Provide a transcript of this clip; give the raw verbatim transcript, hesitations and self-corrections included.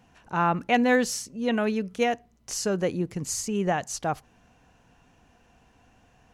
Um, and there's, you know, you get so that you can see that stuff